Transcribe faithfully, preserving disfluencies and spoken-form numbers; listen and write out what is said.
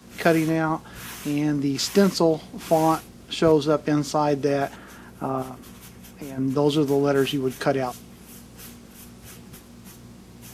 cutting out, and the stencil font shows up inside that, uh, and those are the letters you would cut out.